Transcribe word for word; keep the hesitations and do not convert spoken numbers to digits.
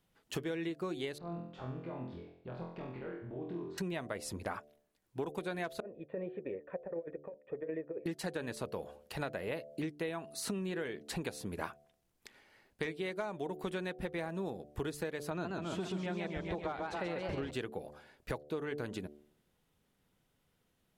조별리그 예선 전 경기에 여섯 경기를 모두 승리한 바 있습니다. 모로코전에 앞선 이천이십일 카타르 월드컵 조별리그 일 차전에서도 캐나다의 일 대 영 승리를 챙겼습니다. 벨기에가 모로코전에 패배한 후 브뤼셀에서는 수십 명의 벽도가 차에 불을 지르고 벽돌을 던지는